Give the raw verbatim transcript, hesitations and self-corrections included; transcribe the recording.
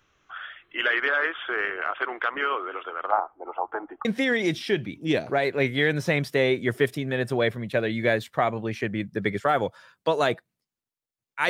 Y la idea es eh, hacer un cambio de los de verdad, de los auténticos. In theory, it should be. Yeah. Right? Like, you're in the same state. You're fifteen minutes away from each other. You guys probably should be the biggest rival. But, like,